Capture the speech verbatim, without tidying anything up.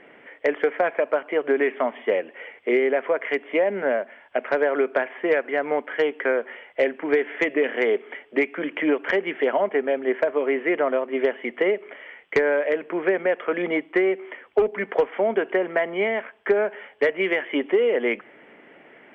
elle se fasse à partir de l'essentiel. Et la foi chrétienne, à travers le passé, a bien montré qu'elle pouvait fédérer des cultures très différentes et même les favoriser dans leur diversité, qu'elle pouvait mettre l'unité au plus profond de telle manière que la diversité, elle est